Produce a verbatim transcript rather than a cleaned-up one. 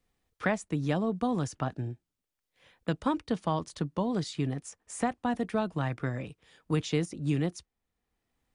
Press the yellow bolus button. The pump defaults to bolus units set by the drug library, which is units